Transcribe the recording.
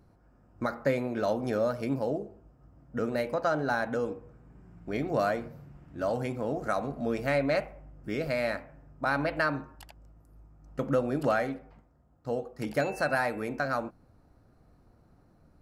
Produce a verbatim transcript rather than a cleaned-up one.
Mặt tiền lộ nhựa hiện hữu. Đường này có tên là đường Nguyễn Huệ, lộ hiện hữu rộng mười hai mét, vỉa hè ba mét năm. Trục đường Nguyễn Huệ thuộc thị trấn Sa Rai, huyện Tân Hồng.